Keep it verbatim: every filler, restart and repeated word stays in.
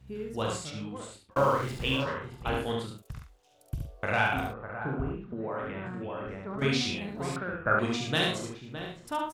His was to spur his patron, Alfonso Ferrara, to wage war against war against Gratian, by which he meant